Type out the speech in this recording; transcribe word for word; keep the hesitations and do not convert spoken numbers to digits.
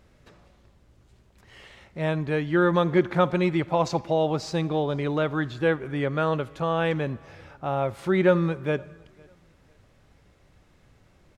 And uh, you're among good company. The Apostle Paul was single, and he leveraged every, the amount of time and uh, freedom that